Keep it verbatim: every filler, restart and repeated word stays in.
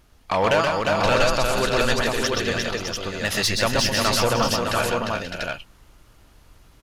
Ahora, ahora, ahora está fuertemente custodiada. Necesitamos una forma de entrar.